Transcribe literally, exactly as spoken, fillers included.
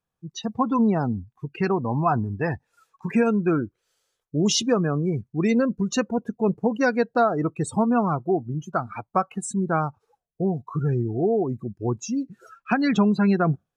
체포동의안 국회로 넘어왔는데 국회의원들 오십여 명이 우리는 불체포특권 포기하겠다 이렇게 서명하고 민주당 압박했습니다. 오, 그래요? 이거 뭐지? 한일 정상회담